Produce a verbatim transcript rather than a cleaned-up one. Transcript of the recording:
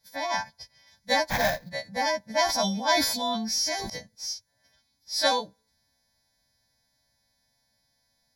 fact. That's a, that, that's a lifelong sentence. So